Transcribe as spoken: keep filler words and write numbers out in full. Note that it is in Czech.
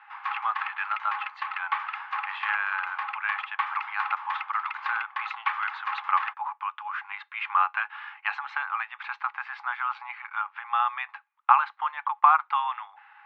že máte jeden natáčecí den, že bude ještě probíhat ta postprodukce, písničku, jak jsem správně pochopil, tu už nejspíš máte. Já jsem se, lidi, představte si, snažil z nich vymámit alespoň jako pár tónů.